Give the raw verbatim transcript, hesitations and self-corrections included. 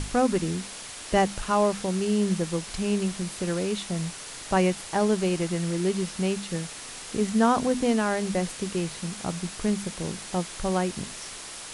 Probity, that powerful means of obtaining consideration by its elevated and religious nature, is not within our investigation of the principles of politeness.